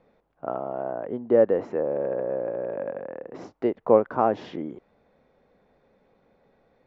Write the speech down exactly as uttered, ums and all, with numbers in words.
Uh, India, there's a state called Kashi.